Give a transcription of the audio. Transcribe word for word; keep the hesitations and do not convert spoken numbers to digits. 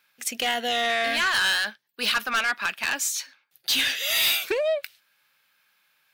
together. Yeah. We have them on our podcast.